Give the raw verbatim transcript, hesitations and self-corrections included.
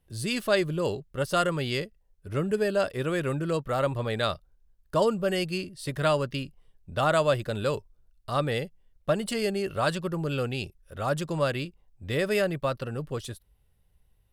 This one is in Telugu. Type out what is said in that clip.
జీ ఫైవ్ లో ప్రసారమయ్యే రెండువేల ఇరవై రెండులో ప్రారంభమైన కౌన్ బనేగీ శిఖరావతి ధారావాహికంలో ఆమె పనిచేయని రాజకుటుంబంలోని రాజకుమారి దేవయాని పాత్రను పోషిస్తారు.